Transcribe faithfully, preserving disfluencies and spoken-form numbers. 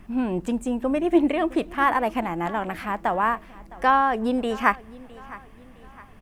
จริงๆก็ไม่ได้เป็นเรื่องผิดพลาดอะไรขนาดนั้นหรอกนะคะแต่ว่าก็ยินดีค่ะ